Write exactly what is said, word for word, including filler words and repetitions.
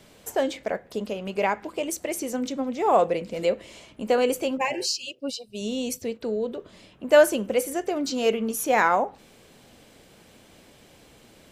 bastante para quem quer imigrar, porque eles precisam de mão de obra, entendeu? Então, eles têm vários tipos de visto e tudo. Então, assim, precisa ter um dinheiro inicial.